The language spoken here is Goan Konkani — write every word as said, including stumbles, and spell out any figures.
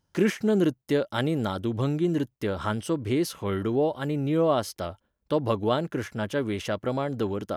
कृष्ण नृत्य आनी नादुभंगी नृत्य हांचो भेस हळडुवो आनी निळो आसता, तो भगवान कृष्णाच्या वेशाप्रमाण दवरता.